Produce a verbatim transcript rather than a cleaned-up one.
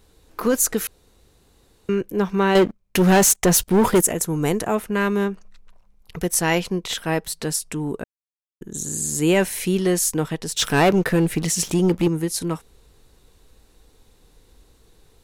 Kurz gefragt, nochmal, du hast das Buch jetzt als Momentaufnahme bezeichnet, schreibst, dass du sehr vieles noch hättest schreiben können, vieles ist liegen geblieben. Willst du noch